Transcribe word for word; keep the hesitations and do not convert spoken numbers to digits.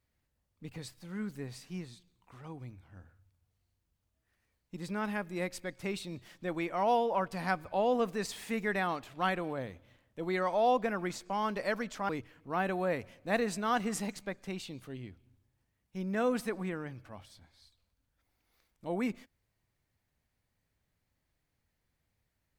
Because through this, he is growing her. He does not have the expectation that we all are to have all of this figured out right away, that we are all going to respond to every trial right away. That is not his expectation for you. He knows that we are in process. Well, we